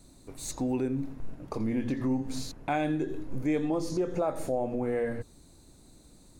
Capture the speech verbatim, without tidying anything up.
schooling, community groups, and there must be a platform where